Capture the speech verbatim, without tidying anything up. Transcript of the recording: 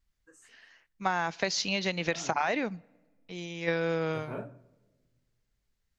uma festinha de aniversário e uh, Aham.